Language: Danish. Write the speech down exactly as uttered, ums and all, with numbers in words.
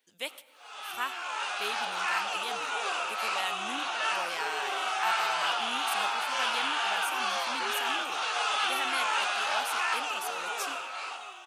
væk fra baby nogle gange i hjemmet. Det kan være nu, hvor jeg arbejder meget ude, så jeg har brug for at være hjemme og være sammen med familien samlet. Og det her med, at det også ændrer sig over tid.